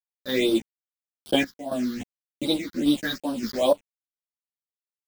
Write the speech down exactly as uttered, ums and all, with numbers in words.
a transform. You can do three D transforms as well.